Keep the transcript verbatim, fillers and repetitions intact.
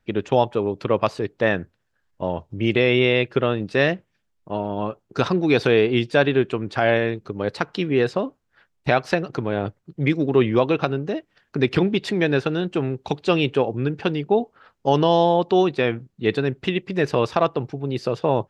이야기를 종합적으로 들어봤을 땐, 어, 미래의 그런 이제, 어, 그 한국에서의 일자리를 좀 잘, 그 뭐야, 찾기 위해서 대학생, 그 뭐야, 미국으로 유학을 가는데, 근데 경비 측면에서는 좀 걱정이 좀 없는 편이고, 언어도 이제 예전에 필리핀에서 살았던 부분이 있어서